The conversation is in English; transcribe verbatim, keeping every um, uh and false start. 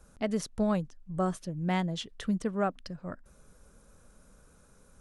At this point, Buster managed to interrupt her.